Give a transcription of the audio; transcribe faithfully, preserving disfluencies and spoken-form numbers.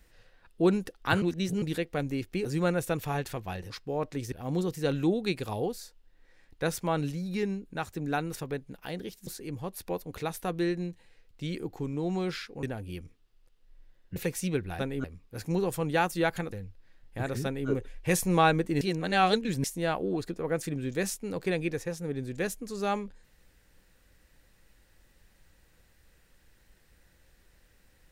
und anschließend direkt beim D F B, also wie man das dann halt verwaltet, sportlich. Aber man muss aus dieser Logik raus, dass man Ligen nach den Landesverbänden einrichtet, muss eben Hotspots und Cluster bilden, die ökonomisch Sinn ergeben. Flexibel bleiben. Dann eben, das muss auch von Jahr zu Jahr kann sein. Ja, dass dann eben Hessen mal mit in den man ja im nächsten Jahr, oh, es gibt aber ganz viel im Südwesten, okay, dann geht das Hessen mit den Südwesten zusammen.